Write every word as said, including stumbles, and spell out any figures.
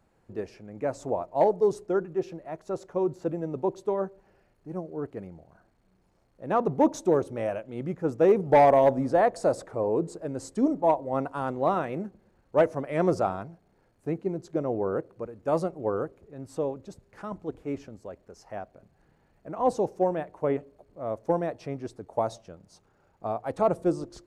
edition. And guess what? All of those third edition access codes sitting in the bookstore, they don't work anymore. And now the bookstore's mad at me because they've bought all these access codes, and the student bought one online, right from Amazon, thinking it's going to work, but it doesn't work. And so just complications like this happen. And also format, uh, format changes to questions. Uh, I taught a physics